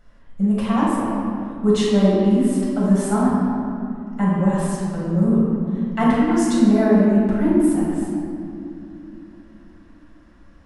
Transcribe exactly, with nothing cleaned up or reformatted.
in the chasm which lay east of the sun and west of the moon, and who was to marry a princess.